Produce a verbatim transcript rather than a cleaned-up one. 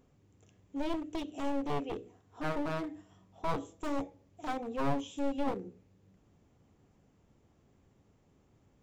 Lim Tik En David, Herman Hochstadt and Yeo Shih Yun.